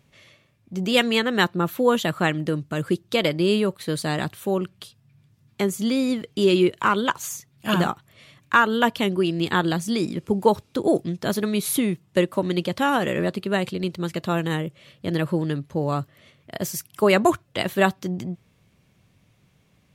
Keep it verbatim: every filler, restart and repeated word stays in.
Det är det jag menar med att man får så här skärmdumpar skickade. Det är ju också så här att folk, ens liv är ju allas ja. idag. Alla kan gå in i allas liv på gott och ont. Alltså de är ju superkommunikatörer och jag tycker verkligen inte man ska ta den här generationen på, alltså skoja bort det, för att